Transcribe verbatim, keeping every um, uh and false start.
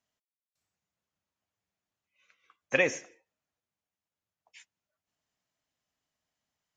Tres.